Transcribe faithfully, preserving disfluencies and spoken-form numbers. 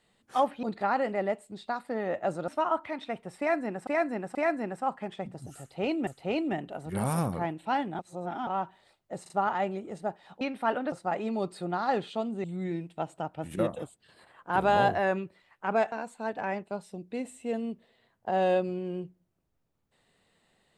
Auf, und gerade in der letzten Staffel, also das war auch kein schlechtes Fernsehen, das Fernsehen, das Fernsehen, das war auch kein schlechtes Entertainment, Entertainment, also das ja. auf keinen Fall. Ne? Also, ah, es war eigentlich, es war auf jeden Fall, und es war emotional schon sehr wühlend, was da passiert ja. ist. Aber, genau. ähm, aber das halt einfach so ein bisschen, ähm,